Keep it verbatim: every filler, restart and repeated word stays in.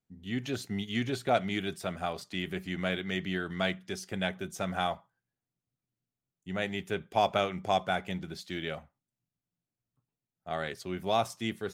You just you just got muted somehow, Steve. If you might, maybe your mic disconnected somehow. You might need to pop out and pop back into the studio. All right, so we've lost Steve for